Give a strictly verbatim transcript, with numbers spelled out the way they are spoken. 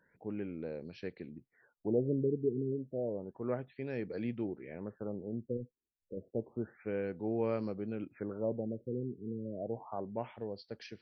كل المشاكل دي. ولازم برضه أنا وأنت يعني كل واحد فينا يبقى ليه دور، يعني مثلًا أنت تستكشف جوّه ما بين ال في الغابة مثلًا، أنا أروح على البحر واستكشف